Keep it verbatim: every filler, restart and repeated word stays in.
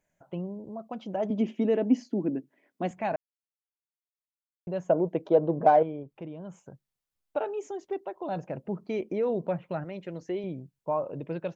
tem uma quantidade de filler absurda. Mas, cara, dessa luta que é do Guy criança, pra mim são espetaculares, cara. Porque eu, particularmente, eu não sei qual... Depois eu quero